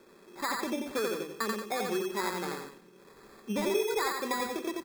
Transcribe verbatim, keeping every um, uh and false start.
Passive inserted on every pad now. Then you would optimize the